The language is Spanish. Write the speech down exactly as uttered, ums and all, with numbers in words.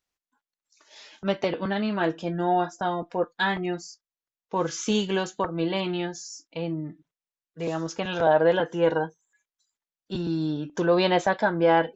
Meter un animal que no ha estado por años, por siglos, por milenios, en, digamos que en el radar de la Tierra, y tú lo vienes a cambiar